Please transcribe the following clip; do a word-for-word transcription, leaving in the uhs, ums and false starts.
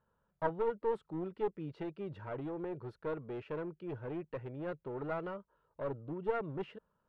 अव्वल तो स्कूल के पीछे की झाड़ियों में घुसकर बेशरम की हरी टहनियाँ तोड़ लाना और दूजा मिश्र